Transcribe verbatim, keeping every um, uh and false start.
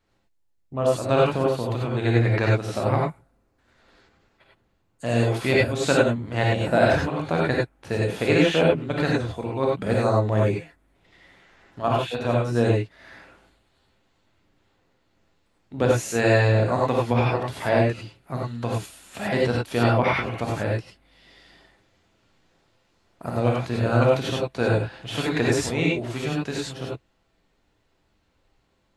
مرسى، انا رحت مرسى مطروح قبل كده، كانت جامدة الصراحة. آه، وفي بص انا يعني انا اخر مرة رحتها كانت فقيرة شوية من مكان الخروجات بعيدا عن المية. معرفش انت فاهم ازاي. بس آه، انضف بحر رحته في حياتي، انضف حتت فيها بحر رحتها في حياتي. انا رحت انا رحت شط، مش فاكر كان اسمه ايه، وفي شط اسمه شط